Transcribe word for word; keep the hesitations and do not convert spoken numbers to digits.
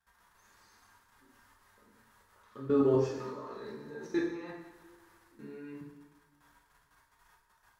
Było się chyba intensywnie. Mm.